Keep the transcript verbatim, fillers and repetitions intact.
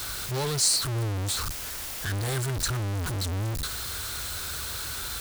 Wallace throws, and every time was moot.